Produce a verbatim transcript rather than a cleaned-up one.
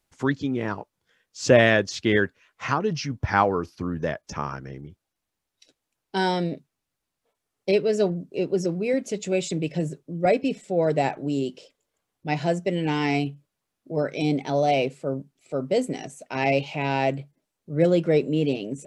freaking out, sad, scared. How did you power through that time, Amy? Um, it was a, it was a weird situation because right before that week, my husband and I were in L A for, for business. I had really great meetings.